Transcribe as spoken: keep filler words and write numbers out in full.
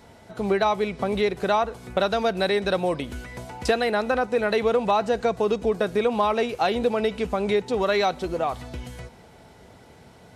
விழாவில் பங்கேற்கிறார் பிரதமர் நரேந்திர மோடி. சென்னை நந்தனத்தில் நடைபெறும் பாஜக பொதுக்கூட்டத்திலும் மாலை ஐந்து மணிக்கு பங்கேற்று உரையாற்றுகிறார்.